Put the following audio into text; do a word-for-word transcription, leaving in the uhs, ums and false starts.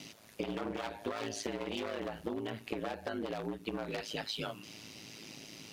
El nombre actual se deriva de las dunas que datan de la última glaciación.